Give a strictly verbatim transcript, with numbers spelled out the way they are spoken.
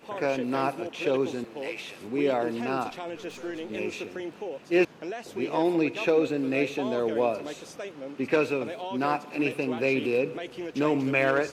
America not a chosen nation. We are not a nation. Is the only chosen nation there was because of not anything they did, no merit